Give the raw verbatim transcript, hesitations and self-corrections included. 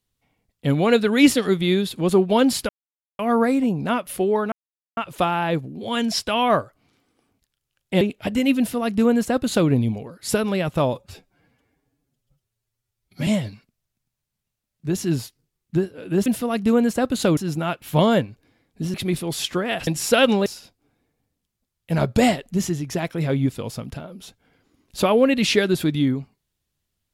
And one of the recent reviews was a one-star rating, not four, not, not five, one star. And I didn't even feel like doing this episode anymore. Suddenly I thought, man, this is, this, this didn't feel like doing this episode. This is not fun. This makes me feel stressed. And suddenly, and I bet this is exactly how you feel sometimes. So I wanted to share this with you